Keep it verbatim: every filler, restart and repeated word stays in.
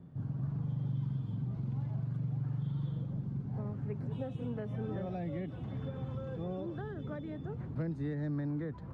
कितना सुंदर सुंदर वाला है गेट। तो सुंदर, ये तो फ्रेंड्स ये है मेन गेट।